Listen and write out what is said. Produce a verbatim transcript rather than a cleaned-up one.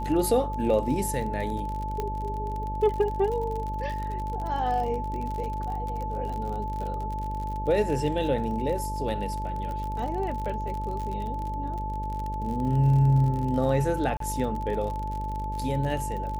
Incluso lo dicen ahí. Ay, sí sé cuál es, pero no me acuerdo. ¿Puedes decírmelo en inglés o en español? Algo de persecución, ¿no? Mm, no, esa es la acción, pero ¿quién hace la